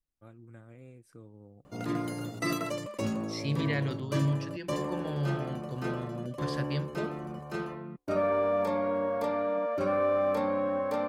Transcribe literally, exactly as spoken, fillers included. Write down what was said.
alguna vez o, o qué? Sí, mira, lo tuve mucho tiempo como, como un pasatiempo.